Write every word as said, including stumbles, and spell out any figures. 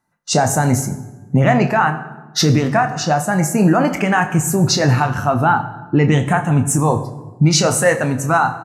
שעשה ניסים. נראה מכאן שברכת שעשה ניסים לא נתקנה כסוג של הרחבה לברכת המצוות. מי שעושה את המצווה